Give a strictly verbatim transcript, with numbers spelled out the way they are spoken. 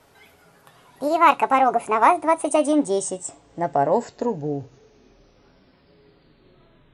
Переварка порогов на ВАЗ двадцать один десять. Напоров трубу.